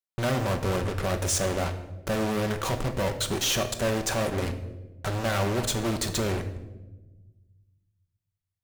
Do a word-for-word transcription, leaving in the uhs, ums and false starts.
No, my boy, replied the sailor. They were in a copper box which shut very tightly. And now what are we to do?